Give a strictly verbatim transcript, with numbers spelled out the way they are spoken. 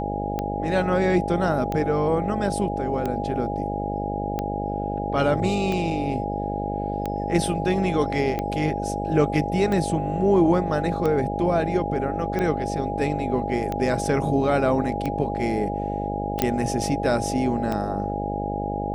Mirá, no había visto nada, pero no me asusta igual Ancelotti. Para mí es un técnico que, que lo que tiene es un muy buen manejo de vestuario, pero no creo que sea un técnico que de hacer jugar a un equipo que, que necesita así una,